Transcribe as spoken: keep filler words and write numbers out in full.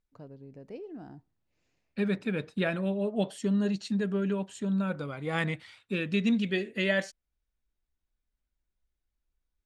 kadarıyla, değil mi? Evet, evet, yani o, o opsiyonlar içinde böyle opsiyonlar da var. Yani e, dediğim gibi eğer